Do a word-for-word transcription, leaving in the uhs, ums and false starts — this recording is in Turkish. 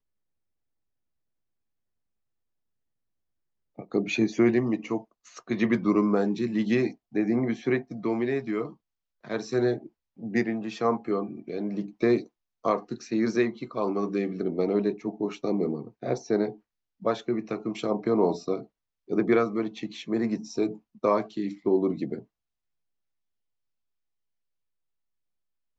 Kanka bir şey söyleyeyim mi? Çok sıkıcı bir durum bence. Ligi dediğin gibi sürekli domine ediyor. Her sene birinci şampiyon. Yani ligde artık seyir zevki kalmadı diyebilirim. Ben öyle çok hoşlanmıyorum ama. Her sene başka bir takım şampiyon olsa ya da biraz böyle çekişmeli gitse daha keyifli olur gibi.